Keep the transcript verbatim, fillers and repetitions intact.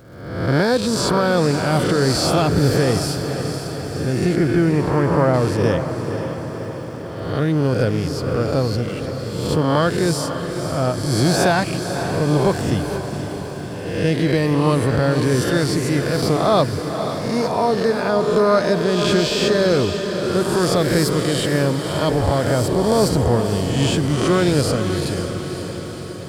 Imagine smiling after a slap in the face. And think of doing it twenty-four hours a day. I don't even know what that means, but I thought it was interesting. So Marcus uh, Zusak from The Book Thief. Thank you, Bandy One, for powering today's three hundred sixty-eighth episode of the Ogden Outdoor Adventure Show. Look for us on Facebook, Instagram, Apple Podcasts, but most importantly, you should be joining us on YouTube.